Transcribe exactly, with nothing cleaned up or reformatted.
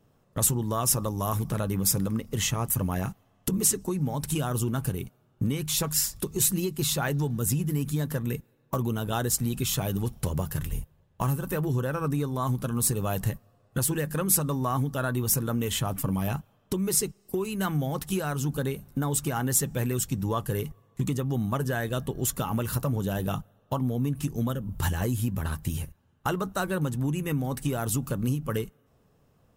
रसूलुल्लाह सल्लल्लाहु अलैहि वसल्लम ने इरशाद फरमाया, तुम में से कोई मौत की आरजू ना करे, नेक शख्स तो इसलिए कि शायद वो मजीद नेकियां कर ले, और गुनाहगार इसलिए कि शायद वो तौबा कर ले। और हजरत अबू हुरैरा रदियल्लाहु तआला अन्हु से रिवायत है, रसूल अकरम सल्लल्लाहु अलैहि वसल्लम ने इरशाद फरमाया, तुम में से कोई ना मौत की आरजू करे, ना उसके आने से पहले उसकी दुआ करे, क्योंकि जब वो मर जाएगा तो उसका अमल खत्म हो जाएगा, और मोमिन की उम्र भलाई ही बढ़ाती है। अलबत्ता अगर मजबूरी में मौत की आरजू करनी ही पड़े